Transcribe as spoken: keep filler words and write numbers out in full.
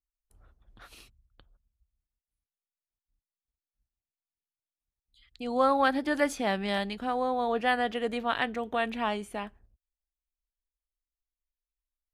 你问问，他就在前面，你快问问，我站在这个地方暗中观察一下。